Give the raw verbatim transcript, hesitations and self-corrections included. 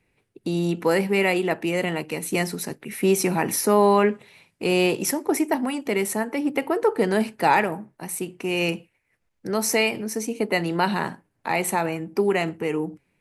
y podés ver ahí la piedra en la que hacían sus sacrificios al sol. Eh, y son cositas muy interesantes y te cuento que no es caro, así que no sé, no sé si es que te animas a, a esa aventura en Perú.